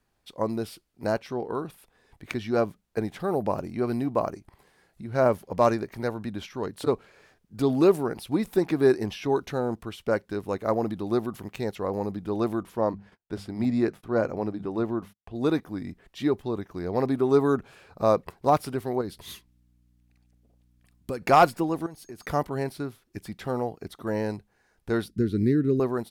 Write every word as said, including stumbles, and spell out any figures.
on this natural earth, because you have an eternal body. You have a new body. You have a body that can never be destroyed. So deliverance, we think of it in short-term perspective, like I want to be delivered from cancer. I want to be delivered from this immediate threat. I want to be delivered politically, geopolitically. I want to be delivered uh, lots of different ways. But God's deliverance, it's comprehensive, it's eternal, it's grand. There's there's a near deliverance,